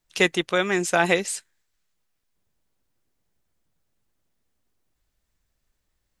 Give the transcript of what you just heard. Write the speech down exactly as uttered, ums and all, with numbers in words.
¿Qué tipo de mensajes?